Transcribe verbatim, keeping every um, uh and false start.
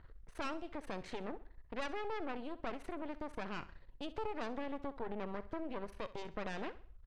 సాంఘిక సంక్షేమం, రవాణా మరియు పరిశ్రమలతో సహా ఇతర రంగాలతో కూడిన మొత్తం వ్యవస్థ ఏర్పడాలా?